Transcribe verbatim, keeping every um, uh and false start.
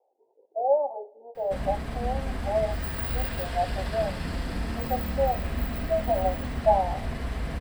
or with either buckling or lifting of the wing, with a thin, sizzling sound.